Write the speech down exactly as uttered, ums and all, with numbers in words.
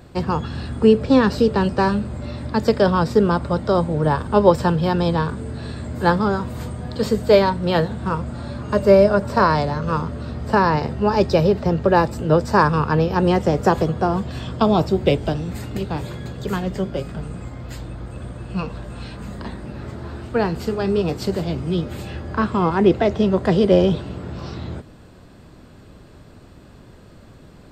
哎吼，规片碎当当。啊，这个哈、哦、是麻婆豆腐啦，我无掺虾米啦。然后就是这样，没有哈。啊，这我炒的啦哈，炒的我爱食迄天不拉落炒哈，安尼啊明仔载炸便当。啊，我煮白饭，你看，今晚咧煮白饭。嗯，不然吃外面也吃得很腻。啊吼，啊礼拜天我甲迄个。